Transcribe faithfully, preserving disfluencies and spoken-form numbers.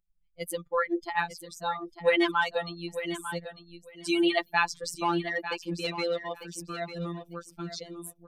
It's important to ask yourself, when am I going to use when this? Am I going to use this? Do you need a fast responder that can be available for speed of the moment functions?